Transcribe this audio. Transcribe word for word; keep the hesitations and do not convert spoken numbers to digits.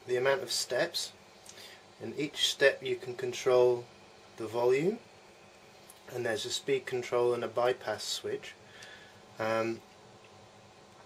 the amount of steps, and each step you can control the volume, and there's a speed control and a bypass switch. Um,